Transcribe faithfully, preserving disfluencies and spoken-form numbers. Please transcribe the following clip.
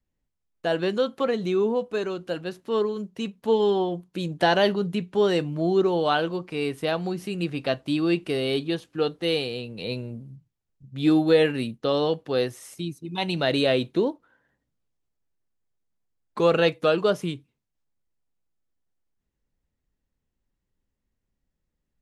Tal vez no por el dibujo, pero tal vez por un tipo, pintar algún tipo de muro o algo que sea muy significativo y que de ello explote en, en viewer y todo, pues sí, sí me animaría. ¿Y tú? Correcto, algo así.